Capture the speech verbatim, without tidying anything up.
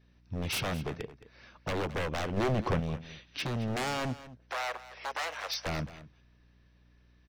نشان بده. آیا باور نمی کنی که من در پدر هستم